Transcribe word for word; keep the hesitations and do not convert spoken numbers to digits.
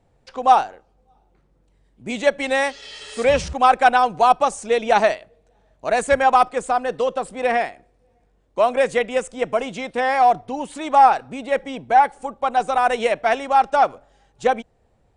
Kumar, BJP ने सुरेश कुमार का नाम वापस ले लिया है और ऐसे में अब आपके सामने दो तस्वीरें हैं। कांग्रेस जेडीएस की यह बड़ी जीत है और दूसरी बार बीजेपी बैकफुट पर नजर आ रही है। पहली बार तब जब